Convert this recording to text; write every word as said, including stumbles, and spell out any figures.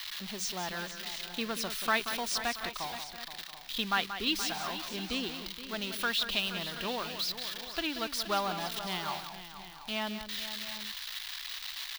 in his letter, he was a frightful spectacle. He might be so, indeed, when he first came indoors, but he looks well enough now. And